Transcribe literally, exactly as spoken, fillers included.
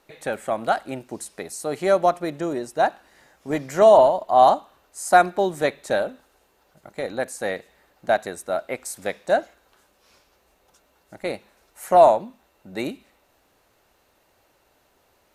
vector from the input space. So, here what we do is that we draw a sample vector, okay, let us say that is the x vector, okay, from the